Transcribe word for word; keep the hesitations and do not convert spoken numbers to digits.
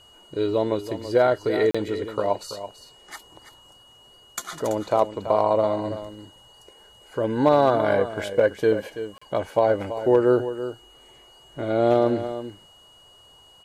It is almost exactly eight inches across, going top to bottom. From my perspective, about five and a quarter. Um,